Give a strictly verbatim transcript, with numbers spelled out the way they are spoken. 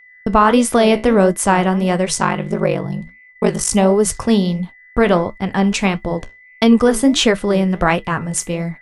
The bodies lay at the roadside on the other side of the railing, where the snow was clean, brittle, and untrampled, and glistened cheerfully in the bright atmosphere.